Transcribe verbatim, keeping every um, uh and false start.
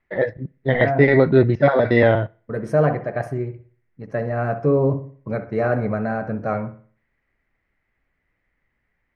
S- yang S D Ya, udah bisa berarti ya. udah bisa lah kita kasih kitanya tuh pengertian gimana tentang